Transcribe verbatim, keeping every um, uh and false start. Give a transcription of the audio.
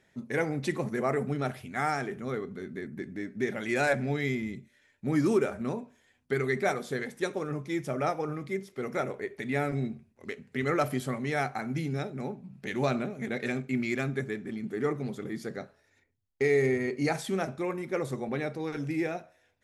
eran chicos de barrios muy marginales, ¿no? De, de- de- de- de realidades muy, muy duras, ¿no? Pero que, claro, se vestían como los New Kids, hablaban con los New Kids, pero claro, eh, tenían eh, primero la fisonomía andina, ¿no? Peruana, era- eran inmigrantes de- del interior, como se le dice acá. Eh, y hace una crónica, los acompaña todo el día